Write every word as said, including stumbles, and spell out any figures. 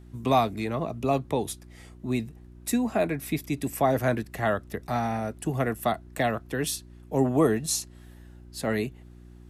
blog, you know, a blog post with two hundred fifty to five hundred character, uh, two hundred fa- characters or words, sorry,